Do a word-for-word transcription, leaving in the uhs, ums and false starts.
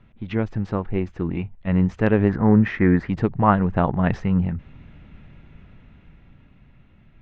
He dressed himself hastily, and instead of his own shoes he took mine without my seeing him.